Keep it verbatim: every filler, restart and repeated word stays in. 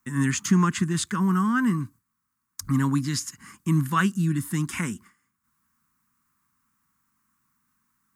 and there's too much of this going on, and, you know, we just invite you to think, hey,